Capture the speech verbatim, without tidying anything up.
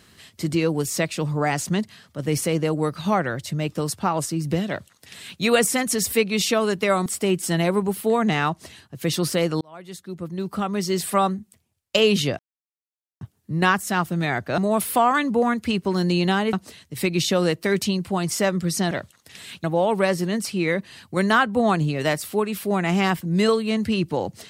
to deal with sexual harassment, but they say they'll work harder to make those policies better. U S. Census figures show that there are more states than ever before now. Officials say the largest group of newcomers is from Asia, not South America. More foreign-born people in the United States. The figures show that thirteen point seven percent of all residents here were not born here. That's forty-four point five million people.